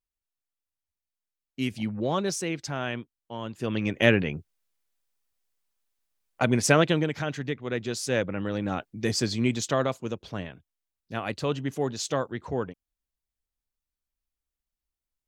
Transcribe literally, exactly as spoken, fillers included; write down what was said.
if you want to save time on filming and editing, I'm going to sound like I'm going to contradict what I just said, but I'm really not. This says you need to start off with a plan. Now, I told you before to start recording.